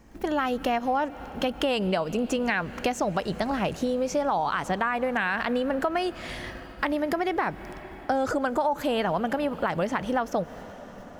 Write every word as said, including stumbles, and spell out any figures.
ไม่เป็นไรแกเพราะว่าแกเก่งเดี๋ยวจริงๆอ่ะแกส่งไปอีกตั้งหลายที่ไม่ใช่หรออาจจะได้ด้วยนะอันนี้มันก็ไม่อันนี้มันก็ไม่ได้แบบเออคือมันก็โอเคแต่ว่ามันก็มีหลายบริษัทที่เราส่ง